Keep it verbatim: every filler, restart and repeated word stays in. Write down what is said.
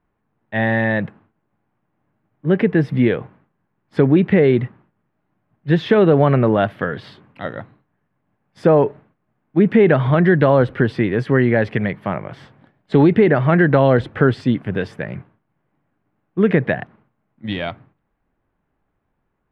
And look at this view. So we paid, just show the one on the left first. Okay. So we paid one hundred dollars per seat. This is where you guys can make fun of us. So we paid one hundred dollars per seat for this thing. Look at that. Yeah.